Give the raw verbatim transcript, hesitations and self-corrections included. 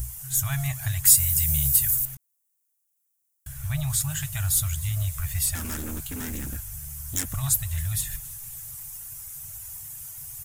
С вами Алексей Дементьев. Вы не услышите рассуждений профессионального киноведа. Я просто делюсь